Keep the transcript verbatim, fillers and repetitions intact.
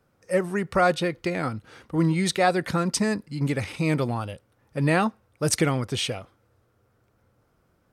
every project down. But when you use Gather Content, you can get a handle on it. And now, let's get on with the show.